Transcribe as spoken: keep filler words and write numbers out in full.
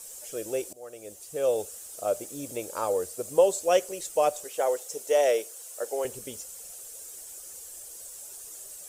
actually late morning until uh, the evening hours. The most likely spots for showers today are going to be